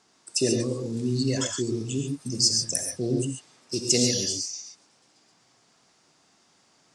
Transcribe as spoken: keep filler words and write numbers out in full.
actuellement au musée archéologique de Santa Cruz de Tenerife.